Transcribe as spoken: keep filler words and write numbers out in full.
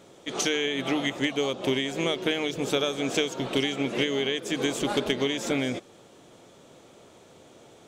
Tiče i drugih vidova turizma, krenuli smo sa razvojem seoskog turizma u Krivoj Reci, gde su kategorisane